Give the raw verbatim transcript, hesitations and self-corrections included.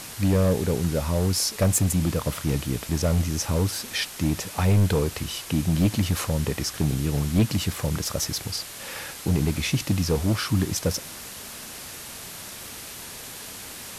wir oder unser Haus ganz sensibel darauf reagiert. Wir sagen, dieses Haus steht eindeutig gegen jegliche Form der Diskriminierung, jegliche Form des Rassismus. Und in der Geschichte dieser Hochschule ist das